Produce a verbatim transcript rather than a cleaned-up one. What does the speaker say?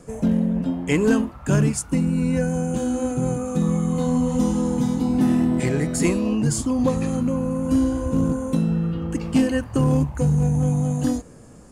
en la Eucaristía, Él extiende su mano, te quiere tocar.